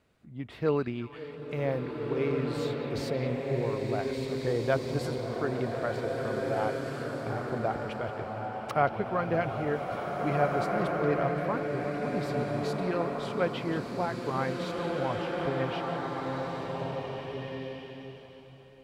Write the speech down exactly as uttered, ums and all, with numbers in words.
utility and weighs the same or less. Okay, that this is pretty impressive from that uh, from that perspective. Uh, quick rundown here. We have this nice blade up front with twenty C V steel, swedge here, flat grind, stone wash finish.